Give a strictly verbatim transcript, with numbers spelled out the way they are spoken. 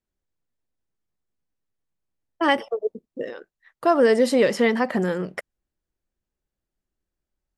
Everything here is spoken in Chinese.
那还挺有意思的，怪不得就是有些人他可能